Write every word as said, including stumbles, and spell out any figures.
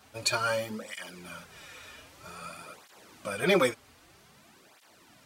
time. And uh, uh, but anyway.